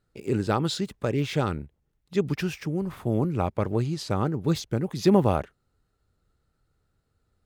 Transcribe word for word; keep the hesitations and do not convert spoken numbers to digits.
الزامہٕ سۭتۍ پریشان ز بہٕ چھس چون فون لاپروٲہی سان ؤسۍ پینُک ذمہٕ وار۔